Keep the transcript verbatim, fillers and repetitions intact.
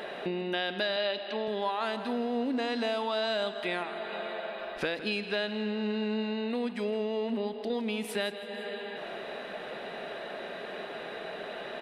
إنما توعدون لواقع فإذا النجوم طمست